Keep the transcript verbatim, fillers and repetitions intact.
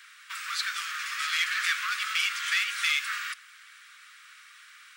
música do, do livro, que é Bug Beat, B I T.